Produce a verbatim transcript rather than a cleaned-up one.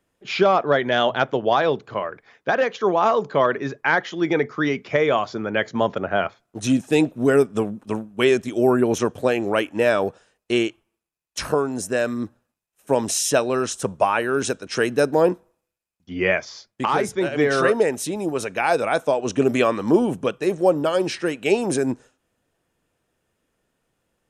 shot right now at the wild card. That extra wild card is actually going to create chaos in the next month and a half. Do you think where the the way that the Orioles are playing right now, it turns them from sellers to buyers at the trade deadline? Yes. Because, I think I mean, Trey Mancini was a guy that I thought was going to be on the move, but they've won nine straight games, and